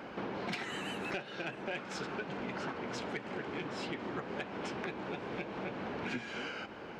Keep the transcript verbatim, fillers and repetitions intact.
That's an experience, you're right.